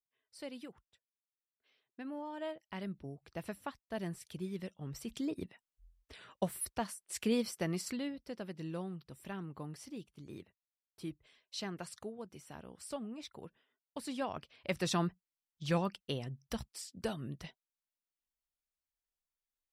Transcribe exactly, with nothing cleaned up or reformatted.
så är det gjort. Memoarer är en bok där författaren skriver om sitt liv. Oftast skrivs den i slutet av ett långt och framgångsrikt liv. Typ kända skådisar och sångerskor. Och så jag, eftersom jag är dödsdömd.